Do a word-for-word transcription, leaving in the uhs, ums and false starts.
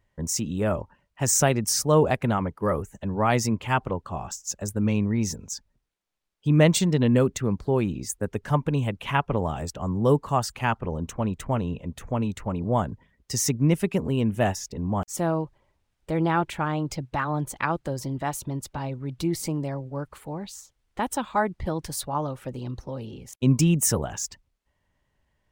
and C E O, has cited slow economic growth and rising capital costs as the main reasons. He mentioned in a note to employees that the company had capitalized on low-cost capital in twenty twenty and twenty twenty-one to significantly invest in money. So they're now trying to balance out those investments by reducing their workforce? That's a hard pill to swallow for the employees. Indeed, Celeste.